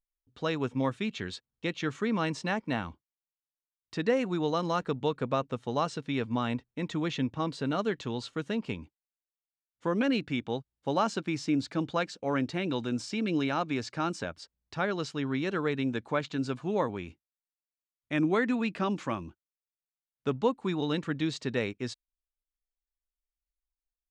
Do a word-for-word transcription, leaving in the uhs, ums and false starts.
Play with more features, get your free mind snack now. Today we will unlock a book about the philosophy of mind, intuition pumps and other tools for thinking. For many people, philosophy seems complex or entangled in seemingly obvious concepts, tirelessly reiterating the questions of who are we? And where do we come from? The book we will introduce today is